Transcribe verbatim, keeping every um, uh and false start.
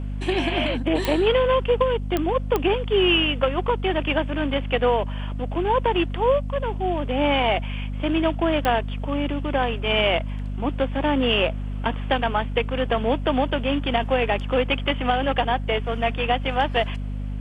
セミの鳴き声ってもっと元気が良かったような気がするんですけど、もうこの辺り遠くの方でセミの声が聞こえるぐらいで、もっとさらに暑さが増してくるともっともっと元気な声が聞こえてきてしまうのかなって、そんな気がします。